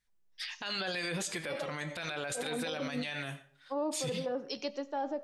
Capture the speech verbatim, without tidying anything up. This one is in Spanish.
Ándale, de esos que te atormentan a las tres de la mañana. Oh, por Sí. Dios. ¿Y qué te estabas